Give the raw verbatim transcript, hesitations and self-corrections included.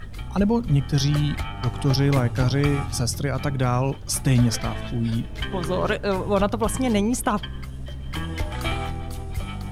A nebo někteří doktoři, lékaři, sestry a tak dál stejně stávkují? Pozor, ona to vlastně není stávka.